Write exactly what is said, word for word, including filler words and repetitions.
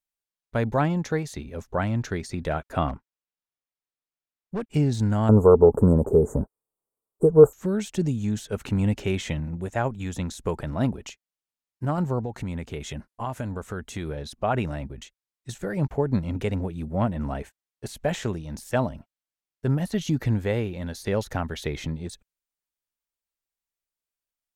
by Brian Tracy of brian tracy dot com. What is nonverbal communication? It refers to the use of communication without using spoken language. Nonverbal communication, often referred to as body language, is very important in getting what you want in life, especially in selling. The message you convey in a sales conversation is